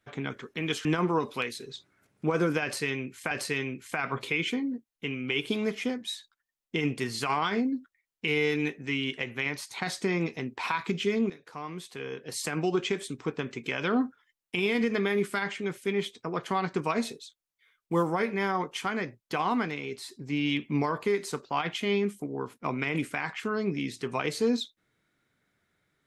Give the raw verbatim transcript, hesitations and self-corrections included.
semiconductor industry, a number of places, whether that's in that's in fabrication, in making the chips, in design, in the advanced testing and packaging that comes to assemble the chips and put them together, and in the manufacturing of finished electronic devices, where right now China dominates the market supply chain for uh, manufacturing these devices.